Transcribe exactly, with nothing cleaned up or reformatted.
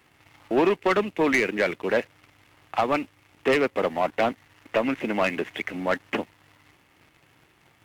ஒரு படம் தோல்வி அடைஞ்சால் கூட அவன் தேவைப்பட மாட்டான் தமிழ் சினிமா இண்டஸ்ட்ரிக்கு மட்டும்.